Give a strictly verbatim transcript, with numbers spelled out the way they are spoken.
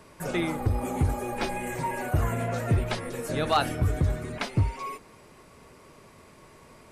ये बात